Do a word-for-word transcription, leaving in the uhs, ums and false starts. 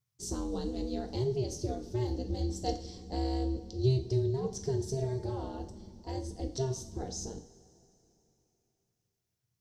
someone, when you're envious to your friend, it means that um, you do not consider God as a just person.